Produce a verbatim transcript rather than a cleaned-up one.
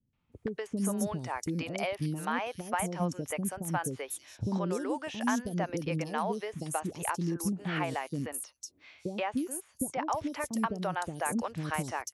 Bis zum Montag, den elften Mai zweitausendsechsundzwanzig, chronologisch an, damit ihr genau wisst, was die absoluten Highlights sind. Erstens der Auftakt am Donnerstag und Freitag.